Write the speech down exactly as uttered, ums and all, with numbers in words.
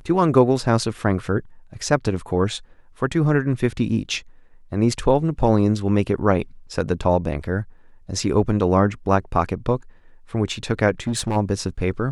two on Gogol's House of Frankfurt, accepted of course, for two hundred fifty each, and these twelve Napoleons will make it right, said the tall banker, as he opened a large black pocketbook, from which he took out two small bits of paper.